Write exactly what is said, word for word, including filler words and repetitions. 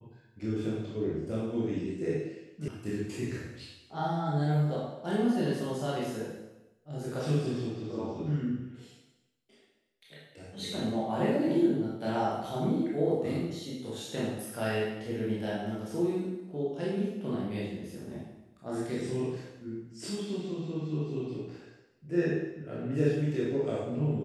業者のところに段ボール入れて、やってるっていう感じ。ああ、なるほど。ありますよね、そのサービス。預かってくれるそうそうそうそうそうところ。そう。うん。だっ確かにて、もうあれができるんだったら、紙をうん。電子としても使えてるみたいな、なんかそういう、こう、ハイブリッドなイメージですよね。預けるとそう、き。うん。そうそうそうそうそうそうそう。で、あの見出し見て、これ、あ、どうも